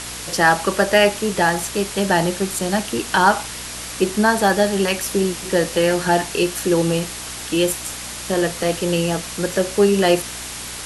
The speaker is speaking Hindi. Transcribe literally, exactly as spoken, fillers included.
अच्छा, आपको पता है कि डांस के इतने बेनिफिट्स हैं ना कि आप इतना ज़्यादा रिलैक्स फील करते हो हर एक फ्लो में कि ऐसा लगता है कि नहीं अब मतलब कोई लाइफ